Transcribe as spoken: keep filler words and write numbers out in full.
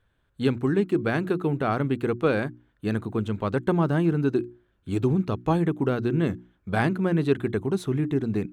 என் புள்ளைக்கு bank account ஆரம்பிக்கிறப்ப எனக்கு கொஞ்சம் பதட்டமா தான் இருந்தது, எதுவும் தப்பாயிடக் கூடாதுன்னு பேங்க் மேனேஜர்கிட்ட கூட சொல்லிட்டு இருந்தேன்.